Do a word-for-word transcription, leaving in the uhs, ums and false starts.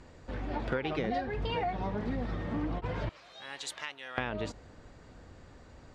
Pretty good. Over here. Uh, just pan you around. Just